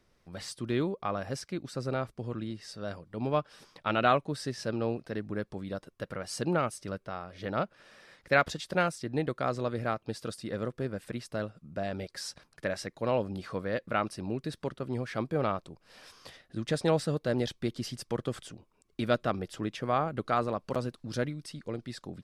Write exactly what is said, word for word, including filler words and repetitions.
ve studiu, ale hezky usazená v pohodlí svého domova a na dálku si se mnou tedy bude povídat teprve sedmnáctiletá žena, která před čtrnácti dny dokázala vyhrát mistrovství Evropy ve freestyle B M X, které se konalo v Mnichově v rámci multisportovního šampionátu. Zúčastnilo se ho téměř pět tisíc sportovců. Iveta Miculičová dokázala porazit úřadující olympijskou